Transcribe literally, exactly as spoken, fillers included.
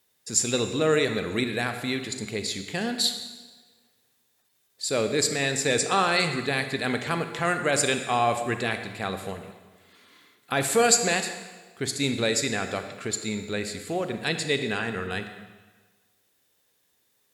This is a little blurry. I'm going to read it out for you just in case you can't. So this man says, I, redacted, am a current resident of redacted California. I first met Christine Blasey, now Doctor Christine Blasey Ford, in nineteen eighty-nine or nineteen